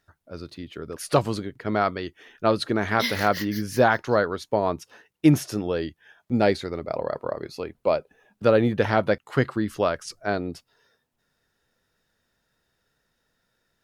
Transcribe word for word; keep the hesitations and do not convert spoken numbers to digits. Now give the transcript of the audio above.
as a teacher. That stuff was going to come at me, and I was going to have to have the exact right response instantly. Nicer than a battle rapper, obviously, but that I needed to have that quick reflex. And